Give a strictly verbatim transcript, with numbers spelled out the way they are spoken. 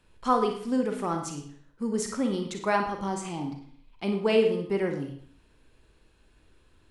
Polly flew to Phronsie, who was clinging to Grandpapa's hand and wailing bitterly.